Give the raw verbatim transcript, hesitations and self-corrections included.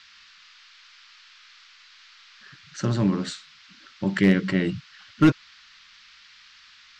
Son los hombros. Ok, ok. Pero